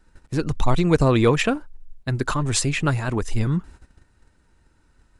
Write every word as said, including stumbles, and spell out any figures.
Is it the parting with Alyosha? And the conversation I had with him?